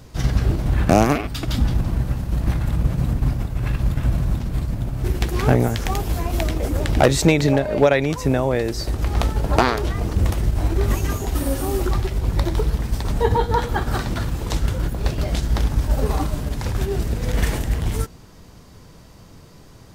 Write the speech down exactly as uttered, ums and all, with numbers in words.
Hang on. I just need to know, what I need to know is...